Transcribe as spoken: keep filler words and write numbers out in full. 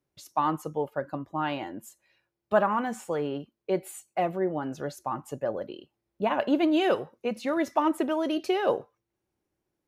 responsible for compliance. But honestly, it's everyone's responsibility. Yeah, even you. It's your responsibility too.